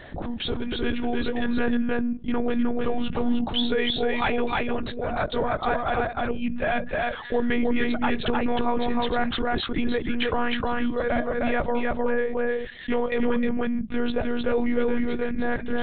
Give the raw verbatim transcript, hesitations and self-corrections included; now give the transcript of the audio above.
groups of individuals, and then, and then you know, when those groups say, well, I don't, I don't want that, or I, I, I don't need that, that, or maybe, or maybe I don't know how to interact with things that you're trying to do, right? We have our way, you know, and when, and when there's that, there's failure, then that,